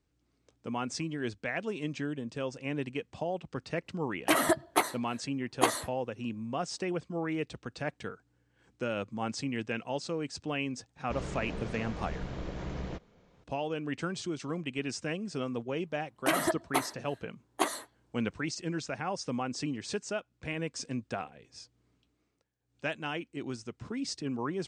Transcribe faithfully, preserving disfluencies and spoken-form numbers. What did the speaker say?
The Monsignor is badly injured and tells Anna to get Paul to protect Maria. The Monsignor tells Paul that he must stay with Maria to protect her. The Monsignor then also explains how to fight a vampire. Paul then returns to his room to get his things, and on the way back grabs the priest to help him. When the priest enters the house, the Monsignor sits up, panics, and dies. That night, it was the priest in Maria's